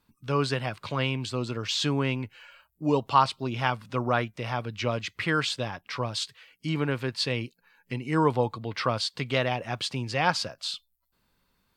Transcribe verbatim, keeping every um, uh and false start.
those that have claims, those that are suing, will possibly have the right to have a judge pierce that trust, even if it's a an irrevocable trust, to get at Epstein's assets.